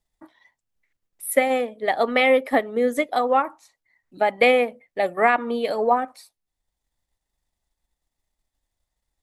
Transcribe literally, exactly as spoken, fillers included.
C là American Music Awards và D là Grammy Awards.